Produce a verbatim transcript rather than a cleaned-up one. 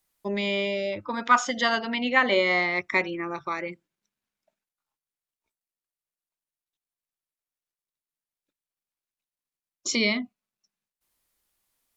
Come, come passeggiata domenicale è carina da fare. Sì?